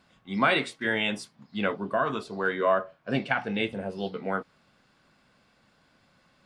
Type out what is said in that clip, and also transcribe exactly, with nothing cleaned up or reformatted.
You might experience, you know, regardless of where you are. I think Captain Nathan has a little bit more